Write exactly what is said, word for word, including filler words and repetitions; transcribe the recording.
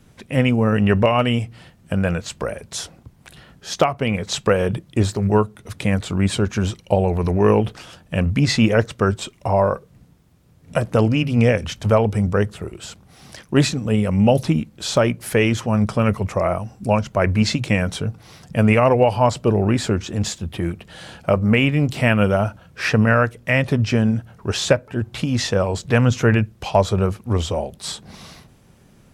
anywhere in your body, and then it spreads. Stopping its spread is the work of cancer researchers all over the world, and B C experts are at the leading edge developing breakthroughs. Recently, a multi-site phase one clinical trial launched by B C Cancer and the Ottawa Hospital Research Institute of made in Canada chimeric antigen receptor T cells demonstrated positive results.